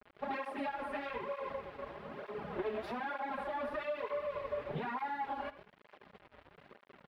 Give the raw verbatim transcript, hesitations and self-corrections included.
छह वर्षों से यहाँ